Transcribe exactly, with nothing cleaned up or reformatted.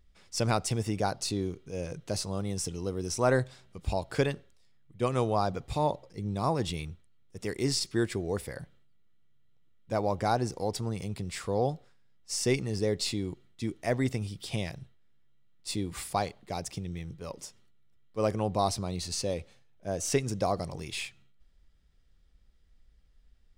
Somehow Timothy got to the Thessalonians to deliver this letter, but Paul couldn't. We don't know why, but Paul acknowledging that there is spiritual warfare, that while God is ultimately in control, Satan is there to do everything he can to fight God's kingdom being built. But like an old boss of mine used to say, uh, Satan's a dog on a leash.